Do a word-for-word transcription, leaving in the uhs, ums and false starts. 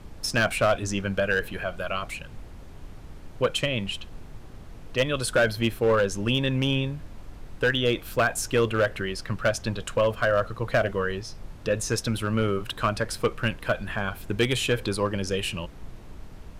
Snapshot is even better if you have that option. What changed? Daniel describes v four as lean and mean, thirty-eight flat skill directories compressed into twelve hierarchical categories, dead systems removed, context footprint cut in half. The biggest shift is organizational.